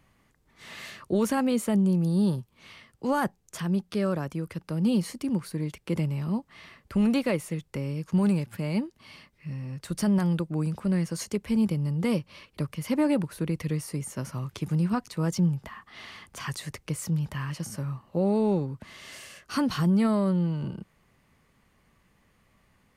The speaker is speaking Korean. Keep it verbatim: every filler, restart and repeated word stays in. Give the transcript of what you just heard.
오삼일사님이 우와 잠이 깨어 라디오 켰더니 수디 목소리를 듣게 되네요. 동디가 있을 때 굿모닝 에프엠 그 조찬낭독 모임 코너에서 수디 팬이 됐는데 이렇게 새벽에 목소리 들을 수 있어서 기분이 확 좋아집니다. 자주 듣겠습니다 하셨어요. 오, 한 반년